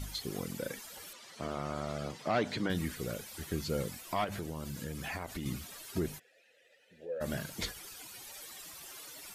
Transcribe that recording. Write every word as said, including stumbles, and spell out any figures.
to one day. Uh, I commend you for that, because uh, I, for one, am happy with where I'm at.